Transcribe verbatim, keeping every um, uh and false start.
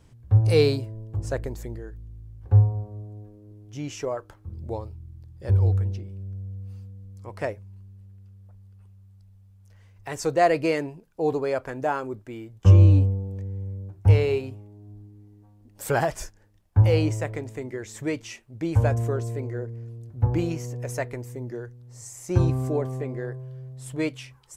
A, second finger, G sharp, one, and open G. Okay. And so that again, all the way up and down would be G, A, flat, A, second finger, switch, B flat, first finger, B, a second finger, C, fourth finger, switch,